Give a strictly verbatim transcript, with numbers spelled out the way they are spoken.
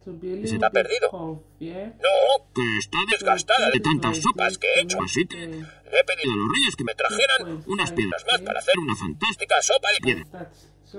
¿Se te ha perdido? No, que está desgastada de tantas sopas que he hecho. Así que le he pedido a los reyes que me trajeran unas piedras más para hacer una fantástica sopa de piedra.